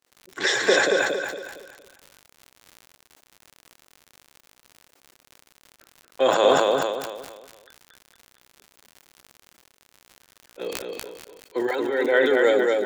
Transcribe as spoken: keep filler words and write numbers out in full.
Aham. Run, Bernardo, run.